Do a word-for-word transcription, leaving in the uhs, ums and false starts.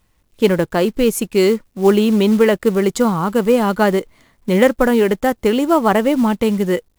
என்னோட கைபேசிக்கு ஒளி, மின்விளக்கு வெளிச்சம் ஆகவே ஆகாது. நிழற்படம் எடுத்தா தெளிவா வரவே மாட்டேங்குது.